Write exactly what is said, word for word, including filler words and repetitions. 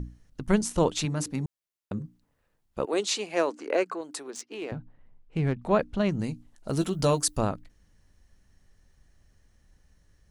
The prince thought she must be him, but when she held the acorn to his ear, he heard quite plainly a little dog's bark.